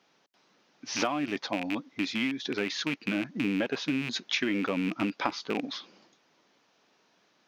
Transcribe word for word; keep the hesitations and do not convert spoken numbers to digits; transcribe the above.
Xylitol is used as a sweetener in medicines, chewing gum, and pastilles.